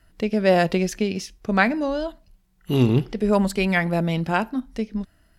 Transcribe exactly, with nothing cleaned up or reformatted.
Det kan være, det kan ske på mange måder. Mm. Det behøver måske ikke engang være med en partner. Det kan